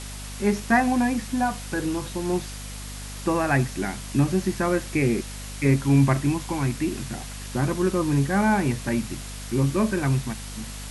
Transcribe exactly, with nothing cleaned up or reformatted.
está en una isla, pero no somos toda la isla. No sé si sabes que eh, compartimos con Haití, o sea, está República Dominicana y está Haití, los dos en la misma isla.